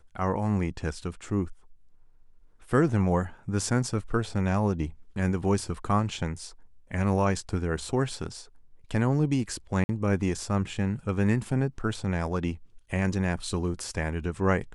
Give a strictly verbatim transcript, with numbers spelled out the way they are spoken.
our only test of truth. Furthermore, the sense of personality and the voice of conscience, analyzed to their sources, can only be explained by the assumption of an infinite personality and an absolute standard of right.